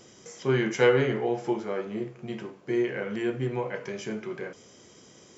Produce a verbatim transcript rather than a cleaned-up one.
so you travelling with old folks ah you need need to pay a little bit more attention to them